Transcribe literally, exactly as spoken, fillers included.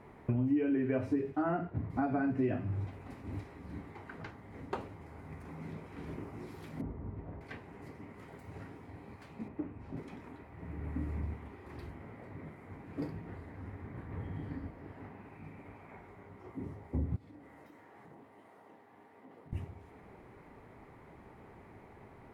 On lit les versets un à vingt et un.